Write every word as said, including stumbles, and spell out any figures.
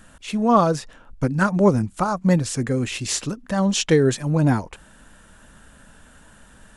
She was, but not more than five minutes ago she slipped downstairs and went out.